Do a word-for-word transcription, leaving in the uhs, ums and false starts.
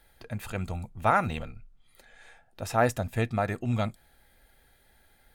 Entfremdung wahrnehmen. Das heißt, dann fällt mal der Umgang